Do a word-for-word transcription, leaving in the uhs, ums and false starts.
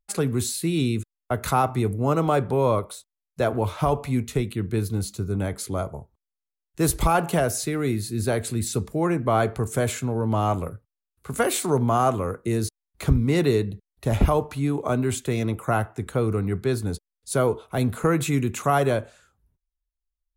actually receive a copy of one of my books that will help you take your business to the next level. This podcast series is actually supported by Professional Remodeler. Professional Remodeler is committed to help you understand and crack the code on your business. So I encourage you to try to